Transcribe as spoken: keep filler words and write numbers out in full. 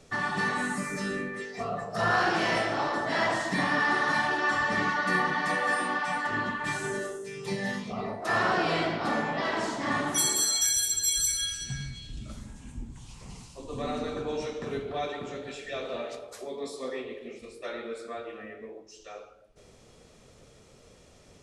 Oto baranek Boży, który płacił grzechy świata, błogosławieni, którzy zostali wezwani na Jego ucztę.